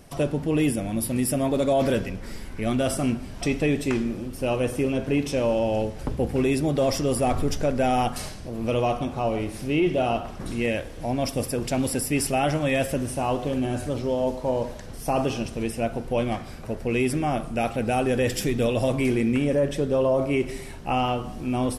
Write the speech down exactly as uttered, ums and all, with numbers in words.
To je populizam, odnosno nisam mogao da ga odredim. I onda sam, čitajući sve ove silne priče o populizmu, došao do zaključka da, verovatno kao i svi, da je ono što se, u čemu se svi slažemo jeste da se autori ne slažu oko sadržan, što bi se rekao, pojma populizma, dakle da li je reč o ideologiji ili nije reč o ideologiji, a na